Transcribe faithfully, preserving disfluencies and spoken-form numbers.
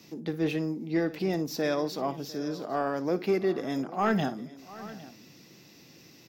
Division European sales offices are located in Arnhem.